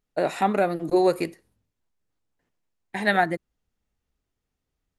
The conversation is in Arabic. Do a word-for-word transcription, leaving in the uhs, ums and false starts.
حمرا من جوه كده. احنا ما عندنا.